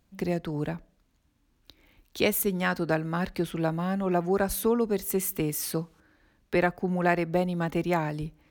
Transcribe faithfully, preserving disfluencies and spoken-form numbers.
Creatura. Chi è segnato dal marchio sulla mano lavora solo per se stesso, per accumulare beni materiali,